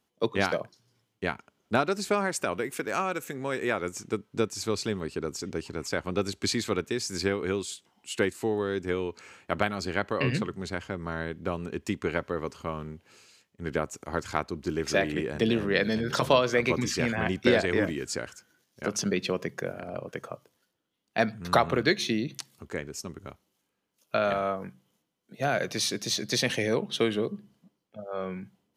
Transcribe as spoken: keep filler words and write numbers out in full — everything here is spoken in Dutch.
Ook een ja, stijl. Ja, nou dat is wel haar stijl. Ik vind, ah, dat vind ik mooi. Ja, dat, dat, dat is wel slim wat je dat, dat je dat zegt. Want dat is precies wat het is. Het is heel, heel straightforward. Heel, ja, bijna als een rapper ook, mm-hmm. zal ik maar zeggen. Maar dan het type rapper wat gewoon inderdaad hard gaat op delivery. Exactly. En, delivery. En, en in dit geval is denk ik misschien... Zegt, maar niet per se ja, hoe hij ja. het zegt. Ja. Dat is een beetje wat ik, uh, wat ik had. En mm. qua productie... Oké, okay, dat snap ik wel. Uh, ja, ja het, is, het, is, het is een geheel, sowieso. Um,